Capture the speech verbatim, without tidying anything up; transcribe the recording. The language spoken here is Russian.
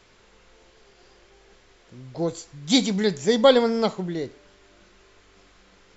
гость дети блядь заебали вы нахуй блядь